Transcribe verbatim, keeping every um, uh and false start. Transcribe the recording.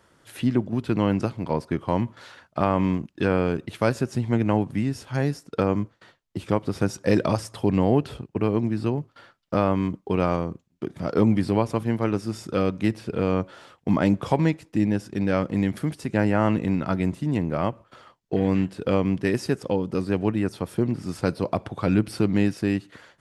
viele gute neue Sachen rausgekommen. Ähm, äh, ich weiß jetzt nicht mehr genau, wie es heißt. Ähm, ich glaube, das heißt El Astronaut oder irgendwie so. Ähm, oder ja, irgendwie sowas auf jeden Fall. Das ist, äh, geht äh, um einen Comic, den es in der, in den fünfziger Jahren in Argentinien gab. Und ähm, der ist jetzt auch, also der wurde jetzt verfilmt, das ist halt so Apokalypse-mäßig.